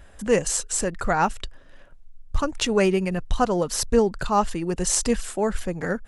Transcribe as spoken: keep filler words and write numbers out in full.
"This," said Kraft, punctuating in a puddle of spilled coffee with a stiff forefinger,